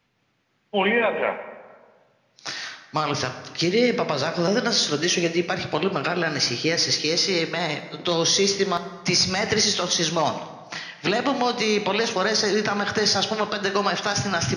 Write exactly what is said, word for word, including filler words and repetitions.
Πολύ αργά. Μάλιστα. Κύριε Παπαζάκο, θα ήθελα να σας ρωτήσω, γιατί υπάρχει πολύ μεγάλη ανησυχία σε σχέση με το σύστημα της μέτρησης των σεισμών. Βλέπουμε ότι πολλές φορές είδαμε χτες, ας πούμε, πέντε κόμμα επτά στην Αστυ